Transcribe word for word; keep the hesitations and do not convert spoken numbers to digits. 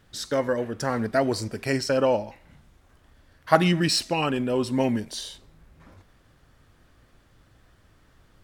discover over time that that wasn't the case at all? How do you respond in those moments?